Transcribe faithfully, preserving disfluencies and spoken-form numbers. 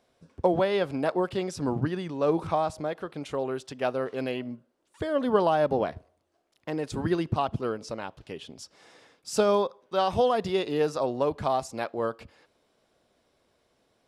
a way of networking some really low-cost microcontrollers together in a fairly reliable way. And it's really popular in some applications. So the whole idea is a low-cost network